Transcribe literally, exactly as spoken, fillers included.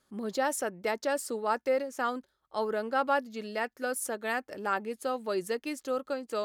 म्हज्या सद्याच्या सुवातेर सावन औरंगाबाद जिल्ल्यांतलो सगळ्यांत लागींचो वैजकी स्टोर खंयचो?